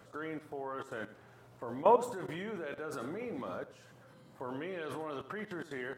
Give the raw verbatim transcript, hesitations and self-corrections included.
screen for us. And for most of you, that doesn't mean much. For me, as one of the preachers here,